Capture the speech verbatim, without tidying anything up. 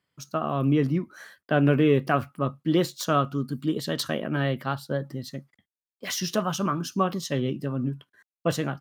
Og mere liv, der når det der var blæst, så du ved, det blæser i træerne og i græsset og alt det ting. Jeg synes, der var så mange små detaljer i, der var nyt. Hvor jeg tænker